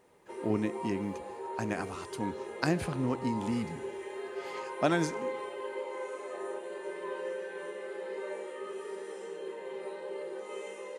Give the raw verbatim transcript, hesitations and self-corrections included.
ohne irgendeine Erwartung. Einfach nur ihn lieben. Und dann ist,